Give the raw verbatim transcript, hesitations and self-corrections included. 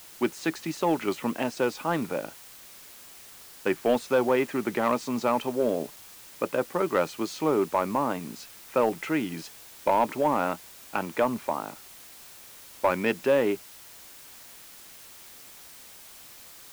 with sixty soldiers from S S Heimwehr. They forced their way through the garrison's outer wall, but their progress was slowed by mines, felled trees, barbed wire, and gunfire. By midday,